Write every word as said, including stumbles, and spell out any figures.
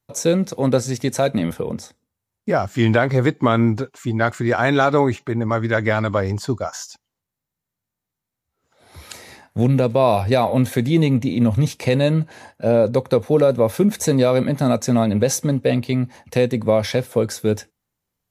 sind und dass Sie sich die Zeit nehmen für uns. Ja, vielen Dank, Herr Wittmann. Vielen Dank für die Einladung. Ich bin immer wieder gerne bei Ihnen zu Gast. Wunderbar. Ja, und für diejenigen, die ihn noch nicht kennen, äh, Doktor Pohlert war fünfzehn Jahre im internationalen Investmentbanking tätig, war Chefvolkswirt